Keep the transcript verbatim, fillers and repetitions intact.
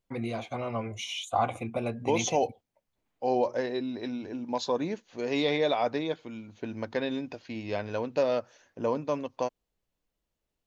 اعمل ايه عشان انا مش عارف البلد بص، دنيتها هو ايه؟ هو ال- ال- المصاريف هي هي العادية في ال- في المكان اللي انت فيه. يعني لو انت لو انت من القاهرة